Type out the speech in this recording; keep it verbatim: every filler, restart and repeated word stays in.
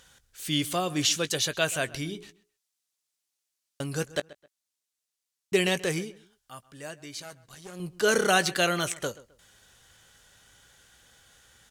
FIFA विश्वचषकासाठी संघ देण्यातही आपल्या देशात भयंकर राजकारण असतं.